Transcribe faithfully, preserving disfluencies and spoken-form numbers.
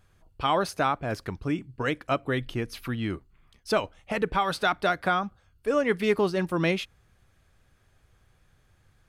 PowerStop has complete brake upgrade kits for you. So head to power stop dot com, fill in your vehicle's information,